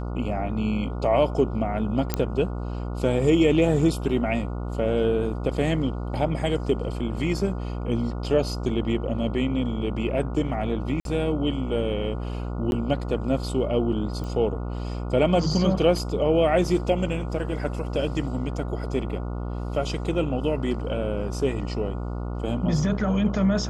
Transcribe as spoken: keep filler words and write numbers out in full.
يعني تعاقد مع المكتب ده، فهي ليها هيستوري معاه. فانت فاهم، اهم حاجه بتبقى في الفيزا التراست اللي بيبقى ما بين اللي بيقدم على الفيزا وال والمكتب نفسه او السفاره. فلما بيكون بالظبط. التراست هو عايز يطمن ان انت راجل هتروح تقدم مهمتك وهترجع، فعشان كده الموضوع بيبقى سهل شويه. فاهم قصدي؟ بالذات لو انت مثلا